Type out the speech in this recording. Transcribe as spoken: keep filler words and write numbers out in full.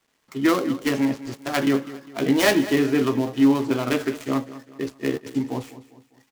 y que es necesario alinear y que es de los motivos de la reflexión de este simposio.